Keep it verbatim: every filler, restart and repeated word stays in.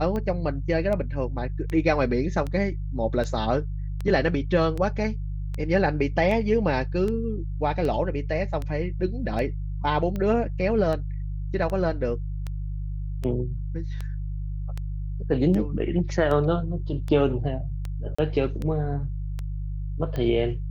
ở trong mình chơi cái đó bình thường, mà đi ra ngoài biển xong cái một là sợ, với lại nó bị trơn quá, cái em nhớ là anh bị té dưới mà cứ qua cái lỗ này bị té xong phải đứng đợi ba bốn đứa kéo lên chứ đâu có lên được. Ừ. Cái dính nước biển sao nó nó trơn trơn ha, nó chơi cũng uh, mất thời gian.